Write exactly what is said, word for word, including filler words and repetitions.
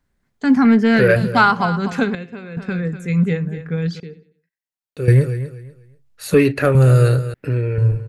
但他们真的也是发了好多特别特别特别经典的歌曲。对，所以他们嗯，